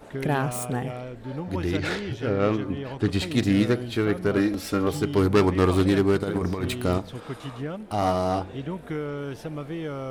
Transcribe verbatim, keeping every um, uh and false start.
Krásné. Kdy? To je těžký říct, tak člověk tady se vlastně pohybuje od narození, nebo je tady od malička. A